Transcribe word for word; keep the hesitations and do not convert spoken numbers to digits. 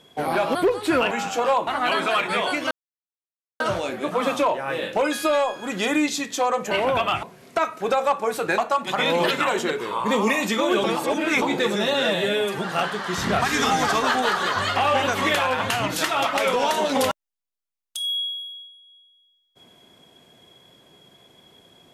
야, punk트! 예리 씨처럼 여기서 말이죠. 이거 보셨죠? 야, 예. 벌써 우리 예리 씨처럼 저 잠깐만. 딱 보다가 벌써 내놨다면 바로 얘기를 하셔야 돼요. 근데 우리는 지금 여기 썸이 있기 때문에 뭐 가도 글씨가 아니 너무 저도 보고 아 어떻게 글씨가 아파요.